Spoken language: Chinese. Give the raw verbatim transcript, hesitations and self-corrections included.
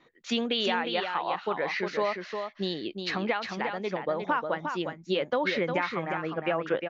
经历啊也好啊，或者是说你成长起来的那种文化环境，也都是人家衡量的一个标准。